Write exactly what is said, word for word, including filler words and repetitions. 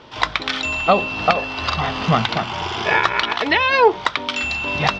Oh, oh, come on, come on, come on. Ah, no! Yeah.